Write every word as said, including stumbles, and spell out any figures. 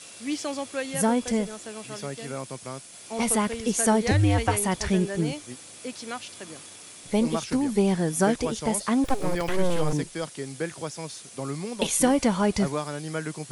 sollte. Er sagt, ich sollte mehr Wasser trinken. Wenn ich du wäre, sollte ich das Angebot wählen. Ich sollte heute